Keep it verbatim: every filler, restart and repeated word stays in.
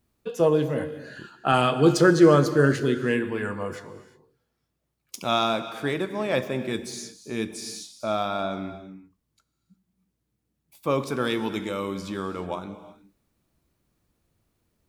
Totally fair. Uh, what turns you on spiritually, creatively, or emotionally? Uh, creatively, I think it's it's um, folks that are able to go zero to one.